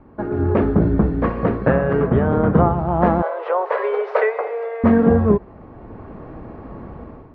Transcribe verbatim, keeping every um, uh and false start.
Elle viendra, j'en suis sûr.